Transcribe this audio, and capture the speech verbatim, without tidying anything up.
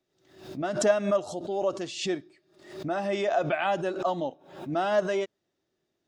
من تأمل خطورة الشرك، ما هي أبعاد الأمر، ماذا